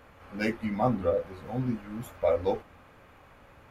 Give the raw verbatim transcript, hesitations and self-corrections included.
Lake Imandra is only used by local